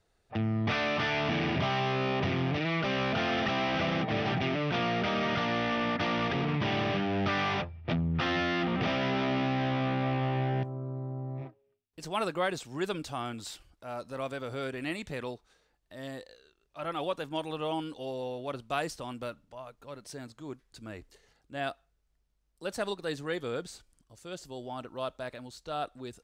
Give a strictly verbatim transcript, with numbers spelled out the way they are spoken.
It's one of the greatest rhythm tones uh, that I've ever heard in any pedal. Uh, I don't know what they've modelled it on or what it's based on, but by God, it sounds good to me. Now, let's have a look at these reverbs. I'll first of all wind it right back, and we'll start with